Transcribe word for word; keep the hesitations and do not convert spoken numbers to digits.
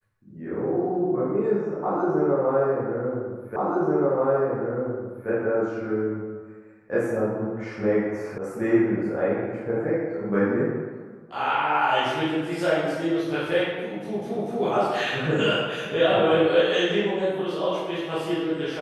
Jo, bei mir ist alle Sennerei, ne? Alle Sennerei, ne? Wetter ist schön, Essen hat gut geschmeckt, das Leben ist eigentlich perfekt. Und bei dir? Ah, ich würde jetzt nicht sagen, das Leben ist perfekt. Puh, puh, puh, puh, hast. Ja, aber äh, in dem Moment, wo du es aussprichst, passiert wirklich